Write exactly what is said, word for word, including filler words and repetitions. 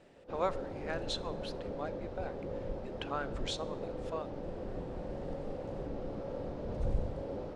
However, he had his hopes that he might be back in time for some of that fun.